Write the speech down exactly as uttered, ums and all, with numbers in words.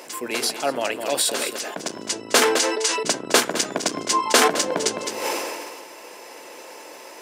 for this harmonic oscillator.